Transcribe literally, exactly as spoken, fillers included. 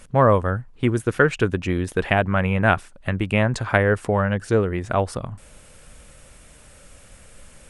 Moreover, he was the first of the Jews that had money enough, and began to hire foreign auxiliaries also.